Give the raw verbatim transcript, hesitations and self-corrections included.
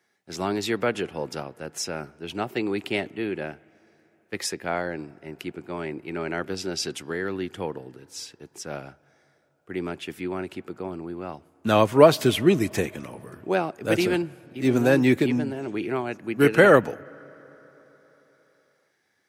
As long as your budget holds out, that's uh, there's nothing we can't do to fix the car and, and keep it going. You know, in our business, it's rarely totaled. It's it's uh, pretty much if you want to keep it going, we will. Now, if rust has really taken over, well, but even, a, even even then, then you can even then we you know we repairable.